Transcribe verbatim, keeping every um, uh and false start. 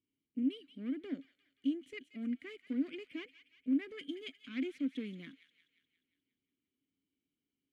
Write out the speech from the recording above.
ᱩᱱᱤ ᱦᱚᱲ ᱫᱚ ᱤᱧ ᱥᱮᱫ ᱚᱱᱠᱟᱭ ᱠᱚᱭᱚᱜ ᱞᱮᱠᱷᱟᱱ ᱚᱱᱟ ᱫᱚ ᱤᱧᱮ ᱟᱲᱤᱥ ᱦᱚᱪᱚᱭᱤᱧᱟ ᱾